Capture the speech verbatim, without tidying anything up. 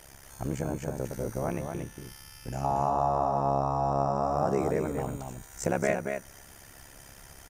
அம்சம் நட்சத்திரத்தில் இருக்கவா இன்னைக்கு விடாது இறைவன் நாமம். சில பேர்